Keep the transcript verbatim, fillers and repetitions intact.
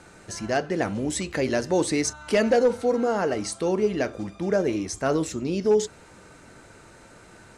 de la música y las voces que han dado forma a la historia y la cultura de Estados Unidos